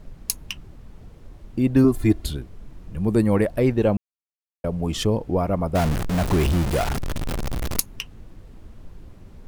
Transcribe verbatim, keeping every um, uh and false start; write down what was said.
Idul Fitr ni muthenya uria aithira mwisho wa Ramadhan na kwihinga.